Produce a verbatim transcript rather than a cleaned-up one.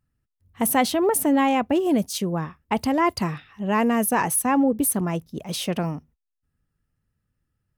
Hasashen masana ya bayyana cewa a Talata rana za a samu bisa maki ashirin.